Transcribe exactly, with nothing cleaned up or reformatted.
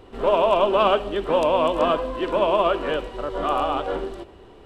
Голод, не голод, его не страшат.